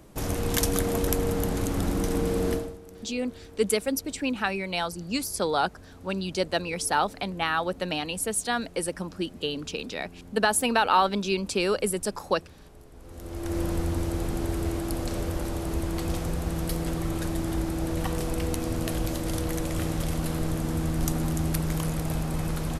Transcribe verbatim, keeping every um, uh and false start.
June, the difference between how your nails used to look when you did them yourself and now with the Mani system is a complete game changer. The best thing about Olive and June too is it's a quick